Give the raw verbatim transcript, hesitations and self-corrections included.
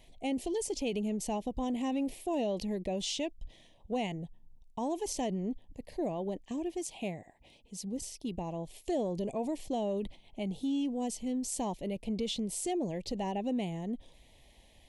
and felicitating himself upon having foiled her ghost ship, when, all of a sudden, the curl went out of his hair, his whiskey bottle filled and overflowed, and he was himself in a condition similar to that of a man